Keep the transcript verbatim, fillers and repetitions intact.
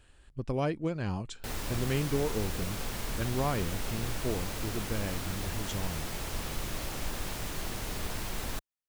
But the light went out, and the main door opened, and Raya came forth with a bag under his arm.